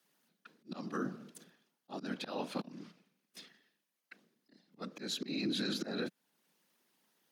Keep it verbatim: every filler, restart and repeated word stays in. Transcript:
number on their telephone. What this means is that if